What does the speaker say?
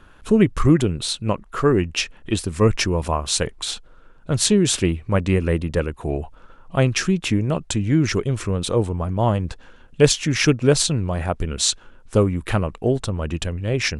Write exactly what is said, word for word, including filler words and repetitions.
Fully prudence, not courage, is the virtue of our sex. And seriously, my dear Lady Delacour, I entreat you not to use your influence over my mind, lest you should lessen my happiness, though you cannot alter my determination.